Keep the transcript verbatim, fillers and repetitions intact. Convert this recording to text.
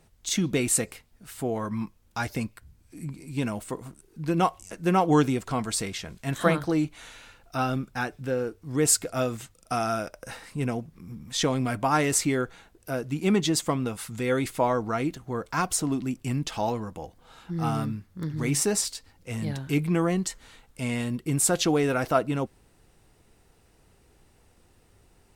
too basic for, I think, you know, for they're not they're not worthy of conversation. And frankly, huh. um, at the risk of uh, you know showing my bias here, uh, the images from the very far right were absolutely intolerable, mm-hmm. Um, mm-hmm. racist and yeah. ignorant, and in such a way that I thought, you know.